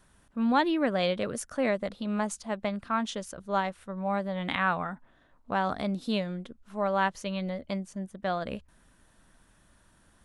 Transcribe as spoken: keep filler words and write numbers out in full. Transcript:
From what he related, it was clear that he must have been conscious of life for more than an hour, while inhumed, before lapsing into insensibility.